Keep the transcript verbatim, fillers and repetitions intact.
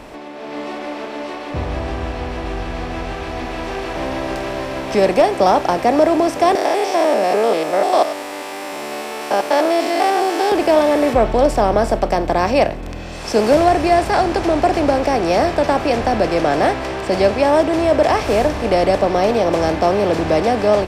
Jurgen Klopp akan merumuskan di kalangan Liverpool selama sepekan terakhir. Sungguh luar biasa untuk mempertimbangkannya, tetapi entah bagaimana, sejak Piala Dunia berakhir, tidak ada pemain yang mengantongi lebih banyak gol